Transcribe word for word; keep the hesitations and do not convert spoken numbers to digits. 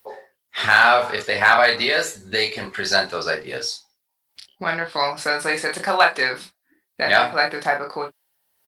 have, if they have ideas, they can present those ideas. Wonderful. So it's like it's a collective. That's yeah. a collective type of coaching.